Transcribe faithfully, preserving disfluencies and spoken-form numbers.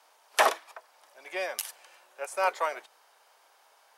And again, that's not trying to